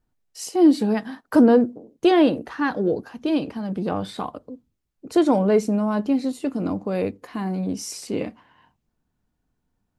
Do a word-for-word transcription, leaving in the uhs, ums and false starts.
现实和演可能电影看，我看电影看的比较少，这种类型的话，电视剧可能会看一些。